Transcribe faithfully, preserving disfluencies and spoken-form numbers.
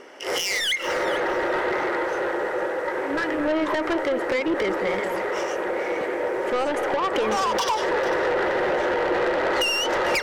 Mommy, what is up with this birdie business? It's all the squawking.